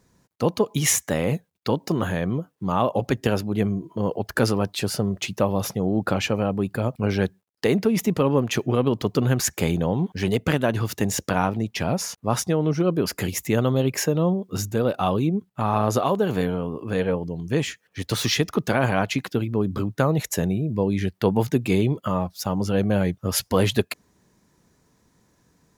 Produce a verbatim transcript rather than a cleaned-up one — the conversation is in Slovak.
Toto isté Tottenham mal, opäť teraz budem odkazovať, čo som čítal vlastne u Lukáša Vrablíka, že tento istý problém, čo urobil Tottenham s Kaneom, že nepredať ho v ten správny čas, vlastne on už urobil s Christianom Eriksenom, s Dele Allim a s Alderweireldom. Vieš, že to sú všetko traja hráči, ktorí boli brutálne chcení, boli že top of the game a samozrejme aj splash the